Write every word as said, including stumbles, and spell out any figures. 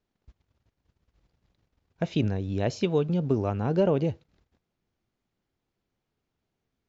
афина я сегодня была на огороде